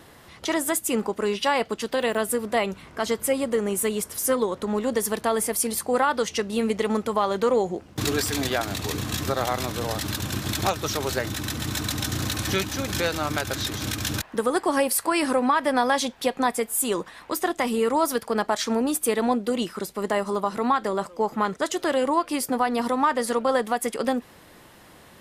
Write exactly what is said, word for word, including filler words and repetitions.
Через застінку проїжджає по чотири рази в день. Каже, це єдиний заїзд в село, тому люди зверталися в сільську раду, щоб їм відремонтували дорогу. Дуже сильно ями ходять, зараз гарна дорога. Але то що возенько. Чуть-чуть би на метр шість. До Великогаївської громади належить п'ятнадцять сіл. У стратегії розвитку на першому місці ремонт доріг, розповідає голова громади Олег Кохман. За чотири роки існування громади зробили двадцять один